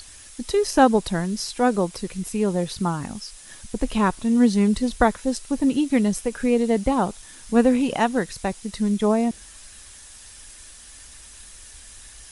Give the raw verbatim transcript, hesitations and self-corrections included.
The two subalterns struggled to conceal their smiles, but the captain resumed his breakfast with an eagerness that created a doubt whether he ever expected to enjoy it.